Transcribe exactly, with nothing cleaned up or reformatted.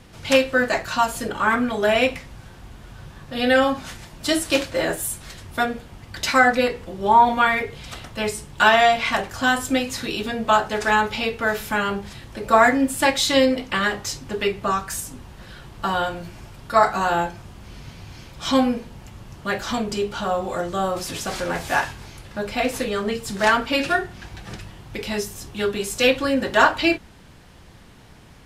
paper that costs an arm and a leg, you know, just get this from Target, Walmart. There's, I had classmates who even bought their brown paper from the garden section at the big box um, gar, uh, home, like Home Depot or Lowe's or something like that. Okay, so you'll need some brown paper because you'll be stapling the dot paper.